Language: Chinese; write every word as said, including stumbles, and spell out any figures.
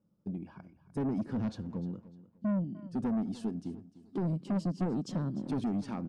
女孩，在那一刻她成功了，嗯，就在那一瞬间，对，确实只有一刹那，就只有一刹那，